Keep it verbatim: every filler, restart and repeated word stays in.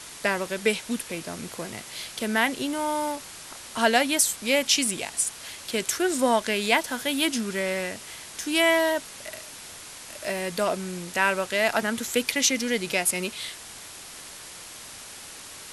در واقع بهبود پیدا میکنه که من اینو حالا یه, یه چیزی است که توی واقعیت آخه یه جوره، توی در واقع آدم تو فکرش یه جوره دیگه است. یعنی